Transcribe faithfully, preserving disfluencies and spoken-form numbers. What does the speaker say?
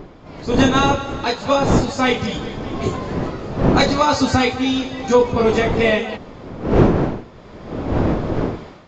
तो जनाब अजवा सोसाइटी, अजवा सोसाइटी जो प्रोजेक्ट है